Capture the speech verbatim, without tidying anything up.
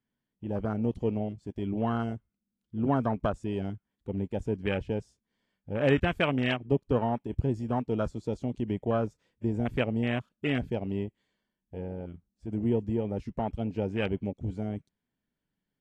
Il avait un autre nom, c'était loin, loin dans le passé, hein, comme les cassettes V H S. Euh, elle est infirmière, doctorante et présidente de l'Association québécoise des infirmières et infirmiers. Euh, c'est the real deal, là, je suis pas en train de jaser avec mon cousin